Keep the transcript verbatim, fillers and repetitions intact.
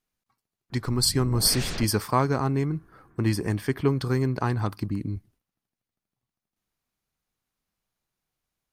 Die Kommission muss sich dieser Frage annehmen und dieser Entwicklung dringend Einhalt gebieten.